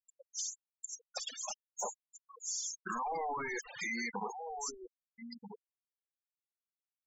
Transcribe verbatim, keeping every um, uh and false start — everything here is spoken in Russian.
Новые фильмы.